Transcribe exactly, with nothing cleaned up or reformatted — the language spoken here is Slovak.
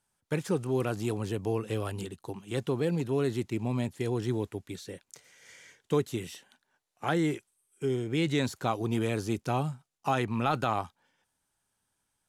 Prečo zdôrazňujem, že bol evanjelikom? Je to veľmi dôležitý moment v jeho životopise. Totiž aj Viedenská univerzita, aj mladá